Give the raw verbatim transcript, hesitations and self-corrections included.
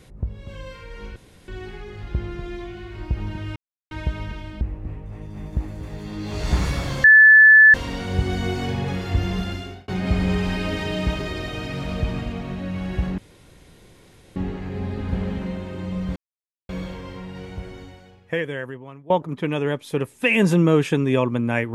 Hey there, everyone. Welcome to another episode of Fans in Motion, the Ultimate Night